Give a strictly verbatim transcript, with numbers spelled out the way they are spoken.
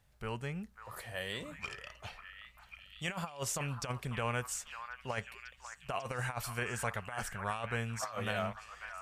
building. Okay. You know how some Dunkin' Donuts, like, the other half of it is like a Baskin Robbins, oh, and then yeah.